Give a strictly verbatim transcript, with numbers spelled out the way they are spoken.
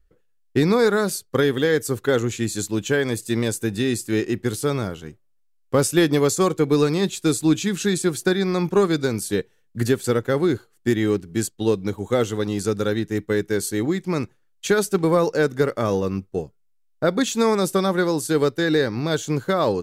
Иной раз проявляется в кажущейся случайности места действия и персонажей. Последнего сорта было нечто, случившееся в старинном Провиденсе, где в сороковых, в период бесплодных ухаживаний за даровитой поэтессой Уитмен, часто бывал Эдгар Аллан По. Обычно он останавливался в отеле Машенхаус